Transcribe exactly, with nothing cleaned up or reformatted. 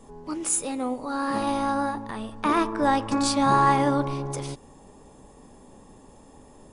Once in a while, I act like a child to